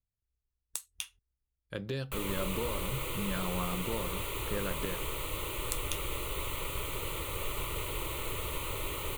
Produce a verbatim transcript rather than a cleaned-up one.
adek iwi aboro nyau wang aboro kelo adek.